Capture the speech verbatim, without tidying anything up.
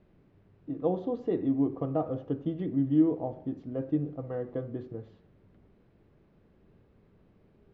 it also said it would conduct a strategic review of its Latin American business